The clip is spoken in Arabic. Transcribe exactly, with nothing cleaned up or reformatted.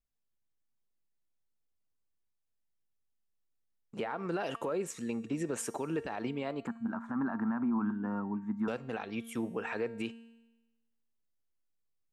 يا عم لا، كويس في الانجليزي بس كل تعليمي يعني كانت من الافلام الاجنبي وال... والفيديوهات من على اليوتيوب والحاجات دي.